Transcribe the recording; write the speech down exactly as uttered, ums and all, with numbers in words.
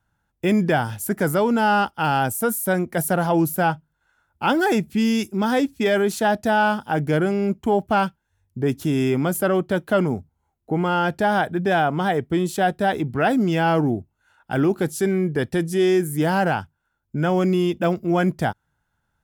inda suka zauna a sassan ƙasar Hausa. An haifi mahaifiyar Shata a garin Tofa da ke masarautar Kano, kuma ta haɗu da mahaifin Shata Ibrahim Yaro a lokacin da ta je ziyara na wani ɗan uwanta.